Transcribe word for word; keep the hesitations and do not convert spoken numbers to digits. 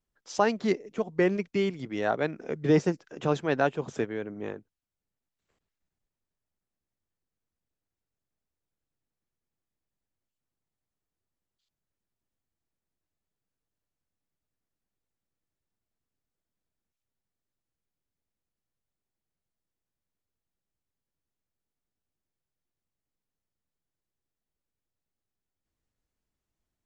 Sanki çok benlik değil gibi ya. Ben e, bireysel çalışmayı daha çok seviyorum yani.